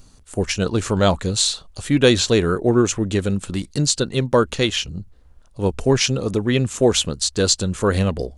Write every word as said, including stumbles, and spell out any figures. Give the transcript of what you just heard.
Fortunately for Malchus, a few days later orders were given for the instant embarkation of a portion of the reinforcements destined for Hannibal.